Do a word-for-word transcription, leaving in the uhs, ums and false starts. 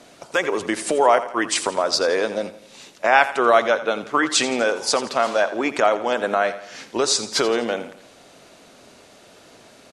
I think it was before I preached from Isaiah, and then after I got done preaching, the, sometime that week I went and I listened to him, and